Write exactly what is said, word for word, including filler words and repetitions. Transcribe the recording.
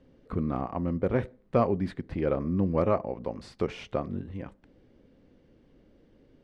kunna ja, men berätta och diskutera några av de största nyheterna.